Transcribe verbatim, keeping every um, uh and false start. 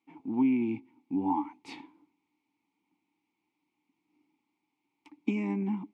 we want. In